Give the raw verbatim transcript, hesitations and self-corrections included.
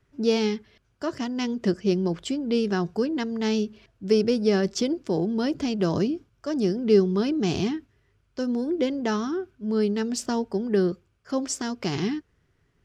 Yeah, có khả năng thực hiện một chuyến đi vào cuối năm nay vì bây giờ chính phủ mới thay đổi, có những điều mới mẻ. Tôi muốn đến đó mười năm sau cũng được, không sao cả.